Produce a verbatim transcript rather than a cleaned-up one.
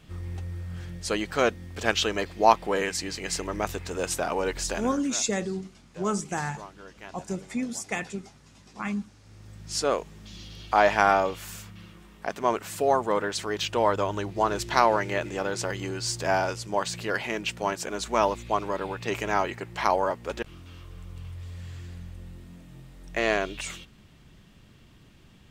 So you could potentially make walkways using a similar method to this that would extend. The only shadow was that of the few scattered pine. So, I have, at the moment, four rotors for each door, though only one is powering it and the others are used as more secure hinge points, and as well, if one rotor were taken out, you could power up a different. And